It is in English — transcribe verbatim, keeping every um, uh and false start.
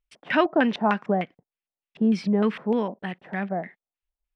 choke on chocolate. He's no fool, that Trevor.